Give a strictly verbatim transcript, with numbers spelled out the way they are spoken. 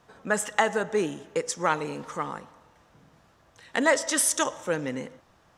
must ever be its rallying cry. And let's just stop for a minute